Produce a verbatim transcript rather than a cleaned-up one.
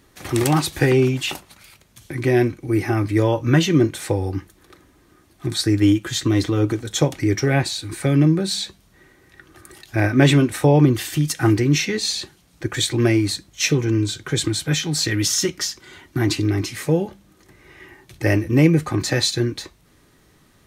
On the last page, again, we have your measurement form. Obviously the Crystal Maze logo at the top, the address and phone numbers. Uh, measurement form in feet and inches. The Crystal Maze Children's Christmas Special, Series six, nineteen ninety-four. Then name of contestant,